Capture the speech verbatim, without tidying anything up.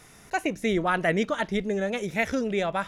ก็สิบสี่วันแต่นี่ก็อาทิตย์นึงแล้วไงอีกแค่ครึ่งเดียวปะ